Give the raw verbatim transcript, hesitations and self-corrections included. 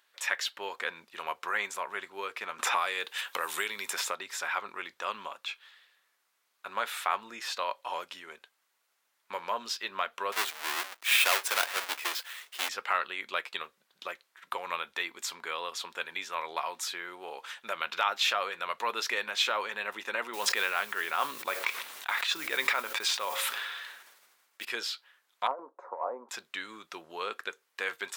textbook, and you know my brain's not really working, I'm tired, but I really need to study because I haven't really done much. And my family start arguing. My mum's in my brother's room shouting at him because he's apparently like, you know, like going on a date with some girl or something and he's not allowed to, or and then my dad's shouting, then my brother's getting shouting and everything, everyone's getting angry, and I'm like actually getting kind of pissed off because I'm trying to do the work that they've been